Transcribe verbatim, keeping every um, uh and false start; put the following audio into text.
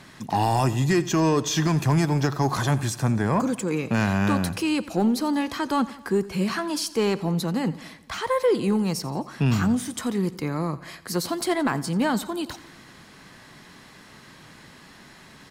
아, 이게 저 지금 경의 동작하고 가장 비슷한데요? 그렇죠. 예. 네. 또 특히 범선을 타던 그 대항해 시대의 범선은 타라를 이용해서 음. 방수 처리를 했대요. 그래서 선체를 만지면 손이 더